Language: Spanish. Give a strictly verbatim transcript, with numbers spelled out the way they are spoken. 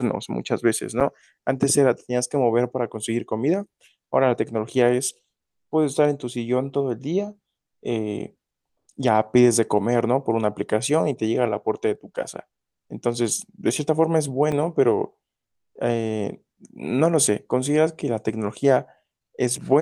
muchas veces, ¿no? Antes era, te tenías que mover para conseguir comida, ahora la tecnología es, puedes estar en tu sillón todo el día, eh, ya pides de comer, ¿no? Por una aplicación y te llega a la puerta de tu casa. Entonces, de cierta forma es bueno, pero eh, no lo sé. ¿Consideras que la tecnología es buena